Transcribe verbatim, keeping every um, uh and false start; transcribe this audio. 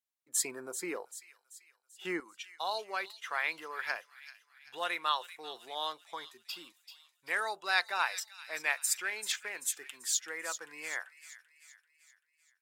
seen in the field. Huge, all-white, triangular head, bloody mouth full of long, pointed teeth, narrow black eyes, and that strange fin sticking straight up in the air.